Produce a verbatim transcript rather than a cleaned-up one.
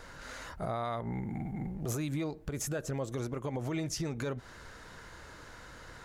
заявил председатель Мосгорисполкома Валентин Горбачев.